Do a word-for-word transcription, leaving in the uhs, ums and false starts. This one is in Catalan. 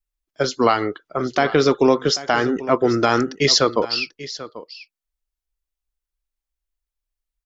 És blanc, amb taques de color castany abundant i sedós.